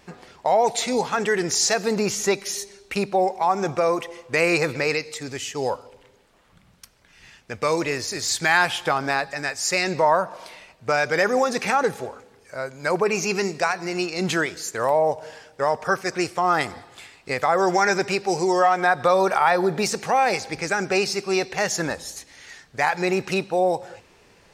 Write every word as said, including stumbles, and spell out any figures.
All two hundred seventy-six people on the boat, they have made it to the shore. The boat is, is smashed on that, and that sandbar, but, but everyone's accounted for. Uh, nobody's even gotten any injuries. They're all, they're all perfectly fine. If I were one of the people who were on that boat, I would be surprised because I'm basically a pessimist. That many people